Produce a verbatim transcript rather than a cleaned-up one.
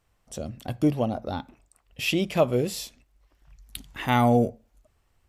So a good one at that. She covers how